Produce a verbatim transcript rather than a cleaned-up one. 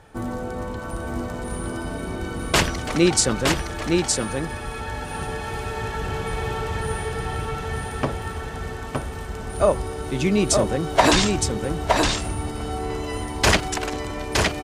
Need something. Need something. Oh, did you need something? Oh. Did you need something?